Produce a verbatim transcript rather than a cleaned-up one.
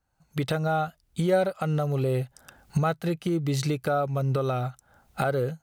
बिथाङा इयार अन्नमुले, मातृ की बिजली का मंडोला आरो